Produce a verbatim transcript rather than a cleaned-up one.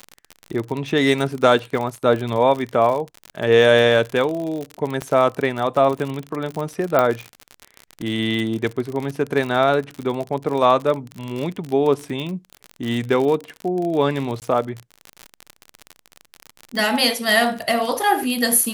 Eu, quando cheguei na cidade, que é uma cidade nova e tal, é, até eu começar a treinar, eu tava tendo muito problema com ansiedade. E depois que eu comecei a treinar, tipo, deu uma controlada muito boa, assim, e deu outro, tipo, ânimo, sabe? Dá mesmo, é, é outra vida, assim,